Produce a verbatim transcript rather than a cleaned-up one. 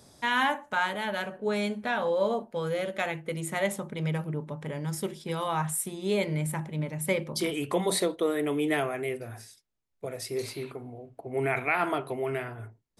para dar cuenta o poder caracterizar a esos primeros grupos, pero no surgió así en esas primeras Che, épocas. ¿y cómo se autodenominaban ellas? Por así decir, como, como una rama, como una...